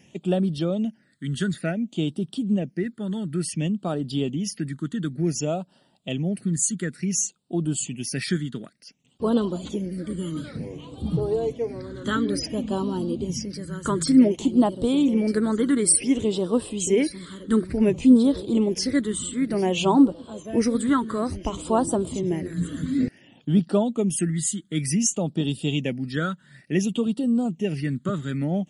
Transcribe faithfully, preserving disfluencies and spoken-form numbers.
Lami John, une jeune femme qui a été kidnappée pendant deux semaines par les djihadistes du côté de Gwoza. Elle montre une cicatrice au-dessus de sa cheville droite. Quand ils m'ont kidnappée, ils m'ont demandé de les suivre et j'ai refusé. Donc pour me punir, ils m'ont tiré dessus, dans la jambe. Aujourd'hui encore, parfois, ça me fait mal. Huit camps comme celui-ci existent en périphérie d'Abuja. Les autorités n'interviennent pas vraiment.